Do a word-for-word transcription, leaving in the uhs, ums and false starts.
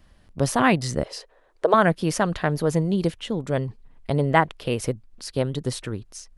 Besides this, the monarchy sometimes was in need of children, and in that case it skimmed the streets.